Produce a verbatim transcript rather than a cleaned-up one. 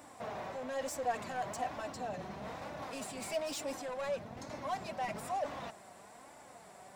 You'll notice that I can't tap my toe. If you finish with your weight on your back foot,